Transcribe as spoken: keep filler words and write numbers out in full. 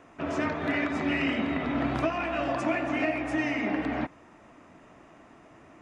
Champions League Final twenty eighteen.